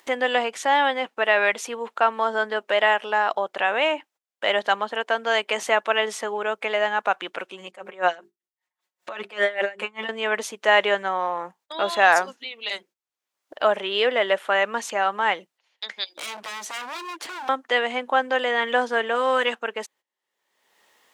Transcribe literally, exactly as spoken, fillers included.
haciendo los exámenes para ver si buscamos dónde operarla otra vez, pero estamos tratando de que sea por el seguro que le dan a papi por clínica privada. Porque de verdad que en el universitario no, no o sea, es horrible. horrible, le fue demasiado mal. Uh-huh. Entonces, bueno, chamo, de vez en cuando le dan los dolores porque